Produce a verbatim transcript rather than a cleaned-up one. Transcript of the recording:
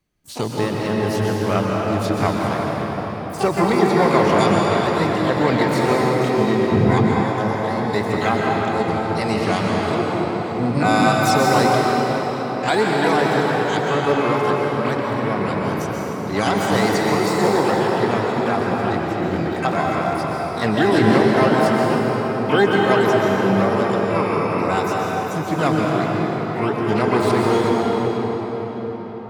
So Ben Henderson Club lives out. So for me, it's more about genre. I think everyone gets so into rock and they forgot any genre. Mm-hmm. Uh, so like, I didn't realize that after a little while that might be on my list. Beyonce's first solo record came out in two thousand three in the cutoff, and really no artist, very few artists know that the last since two thousand three, the number of singles.